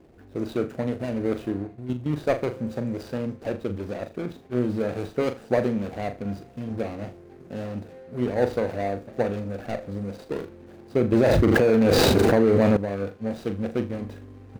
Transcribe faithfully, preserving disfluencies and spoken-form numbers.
So this is our twentieth anniversary. We do suffer from some of the same types of disasters. There's uh, historic flooding that happens in Ghana, and we also have flooding that happens in the state. So disaster preparedness is probably one of our most significant